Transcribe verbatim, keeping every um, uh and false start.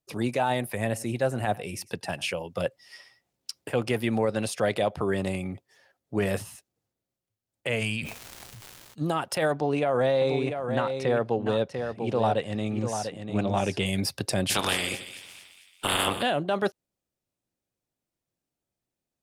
three guy in fantasy. He doesn't have ace potential, but he'll give you more than a strikeout per inning with a not terrible E R A, E R A not terrible whip, not terrible eat, whip a lot of innings, eat a lot of innings, win a lot of games potentially. Um, yeah, number. Th-